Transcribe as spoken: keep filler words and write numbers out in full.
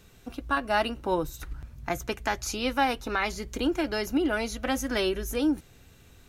que pagar imposto. A expectativa é que mais de trinta e dois milhões de brasileiros enviem